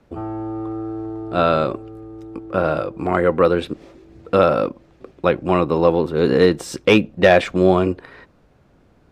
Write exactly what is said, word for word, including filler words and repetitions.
uh, uh, Mario Brothers, uh, like one of the levels. It's eight dash one.